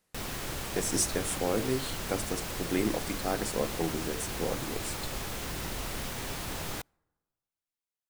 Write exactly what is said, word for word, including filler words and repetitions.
Es ist erfreulich, dass das Problem auf die Tagesordnung gesetzt worden ist.